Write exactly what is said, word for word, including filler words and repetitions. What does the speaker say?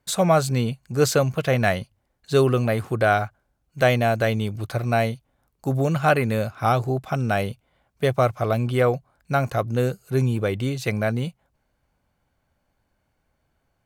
"समाजनि गोसोम फोथायनाय, जौ लोंनाय हुदा, दायना-दायनी बुथारनाय, गुबुन हारिनो हा-हु फान्नाय, बेफार-फालांगियाव नांथाबनो रोङिबादि जेंनानि